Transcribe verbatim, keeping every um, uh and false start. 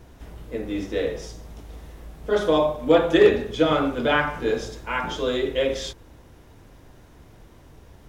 in these days. First of all, what did John the Baptist actually experience?